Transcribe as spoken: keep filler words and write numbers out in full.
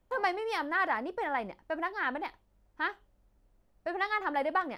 ทำไมไม่มีอำนาจอ่ะนี่เป็นอะไรเนี่ยเป็นพนักงานปะเนี่ยฮะเป็นพนักงานทำอะไรได้บ้างเนี่ย